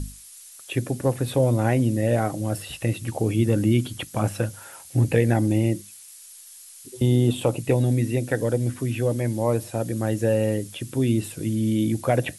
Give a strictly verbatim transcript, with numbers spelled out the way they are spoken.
tipo professor online, né? Uma assistência de corrida ali que te passa um treinamento. E só que tem um nomezinho que agora me fugiu a memória, sabe? Mas é tipo isso. E, e o cara te